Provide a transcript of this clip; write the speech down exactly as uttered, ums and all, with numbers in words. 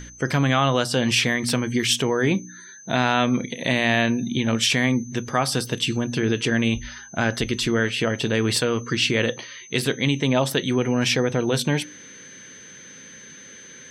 for coming on, Alessa, and sharing some of your story. Um, and, you know, sharing the process that you went through, the journey uh, to get to where you are today. We so appreciate it. Is there anything else that you would want to share with our listeners?